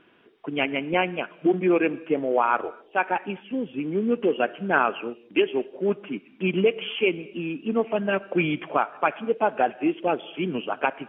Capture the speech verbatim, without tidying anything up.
kunyanya-nyanya bumbiro remutemo waro. Saka isusu zinyunyuto zvatinazvo ndezvokuti election iyi inofanira kuitwa pachinge pagadziriswa zvinhu zvakati